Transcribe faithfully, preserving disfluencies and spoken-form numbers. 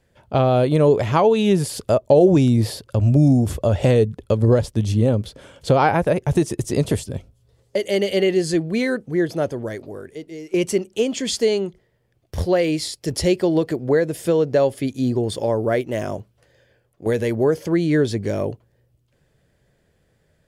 Uh, you know, Howie is uh, always a move ahead of the rest of the G Ms. So I, I, th- I think it's, it's interesting. And, and and it is a weird, weird's not the right word. It, it, it's an interesting place to take a look at where the Philadelphia Eagles are right now, where they were three years ago.